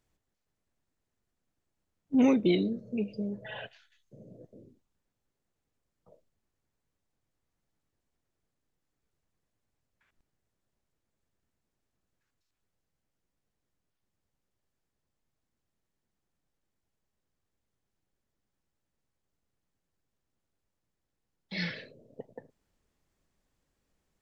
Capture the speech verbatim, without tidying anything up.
Muy bien, muy bien.